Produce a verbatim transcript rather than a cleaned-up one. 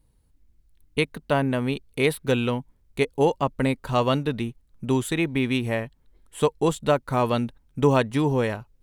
ਇਕ ਤਾਂ ਨਵੀਂ ਏਸ ਗੱਲੋਂ ਕਿ ਉਹ ਆਪਣੇ ਖ਼ਾਵੰਦ ਦੀ ਦੂਸਰੀ ਬੀਵੀ ਹੈ, ਸੋ ਉਸ ਦਾ ਖ਼ਾਵੰਦ ਦੁਹਾਜੂ ਹੋਇਆ.